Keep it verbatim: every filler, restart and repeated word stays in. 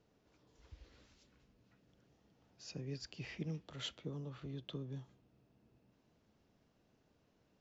советский фильм про шпионов в ютубе